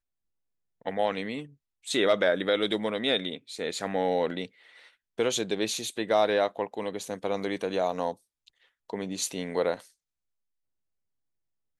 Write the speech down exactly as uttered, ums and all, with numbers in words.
Omonimi? Sì, vabbè, a livello di omonimia è lì, se siamo lì. Però se dovessi spiegare a qualcuno che sta imparando l'italiano come distinguere,